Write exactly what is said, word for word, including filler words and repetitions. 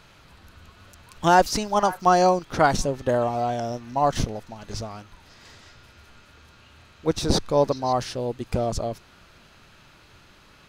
I've seen one of my own crashed over there, uh, a Marshall of my design. Which is called a Marshall because of